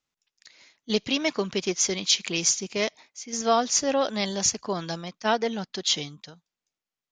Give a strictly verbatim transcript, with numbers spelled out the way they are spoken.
Le prime competizioni ciclistiche si svolsero nella seconda metà dell'Ottocento.